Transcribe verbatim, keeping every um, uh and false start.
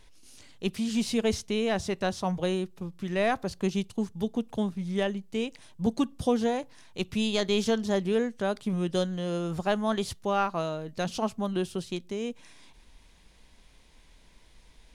Et puis, j'y suis restée à cette assemblée populaire parce que j'y trouve beaucoup de convivialité, beaucoup de projets. Et puis, il y a des jeunes adultes hein, qui me donnent euh, vraiment l'espoir euh, d'un changement de société.